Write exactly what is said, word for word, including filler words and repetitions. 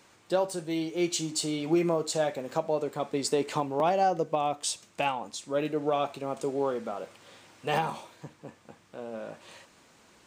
Delta V, H E T, WeMoTech, and a couple other companies, they come right out of the box balanced, ready to rock. You don't have to worry about it. Now, uh,